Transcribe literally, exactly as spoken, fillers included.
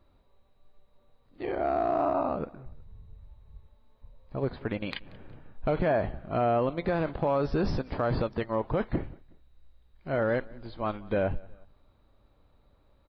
Yeah. That looks pretty neat. Okay, uh, let me go ahead and pause this and try something real quick. Alright, just wanted to